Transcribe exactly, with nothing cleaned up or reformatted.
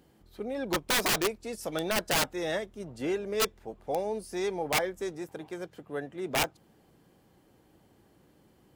सुनील गुप्ता साहब एक चीज समझना चाहते हैं कि जेल में फोन से, मोबाइल से जिस तरीके से फ्रिक्वेंटली बात